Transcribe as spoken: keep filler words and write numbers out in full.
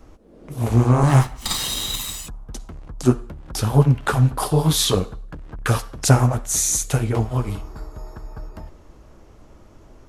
Don't come closer. God damn it, stay away.